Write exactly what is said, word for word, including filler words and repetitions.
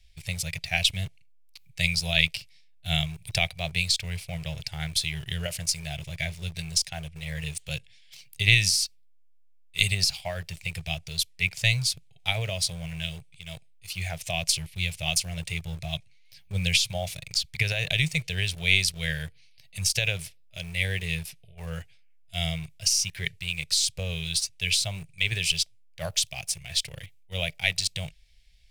things like attachment, things like um, we talk about being story formed all the time. So you're you're referencing that of like, I've lived in this kind of narrative, but it is it is hard to think about those big things. I would also want to know, you know, if you have thoughts or if we have thoughts around the table about when there's small things, because I, I do think there is ways where instead of a narrative or um, a secret being exposed, there's some, maybe there's just dark spots in my story where like, I just don't